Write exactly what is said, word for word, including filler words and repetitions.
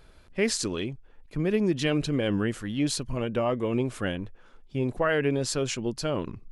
Hastily committing the gem to memory for use upon a dog-owning friend, he inquired in a sociable tone,